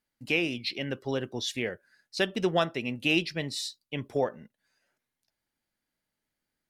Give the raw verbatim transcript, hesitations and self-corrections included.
engage in the political sphere. So that'd be the one thing. Engagement's important.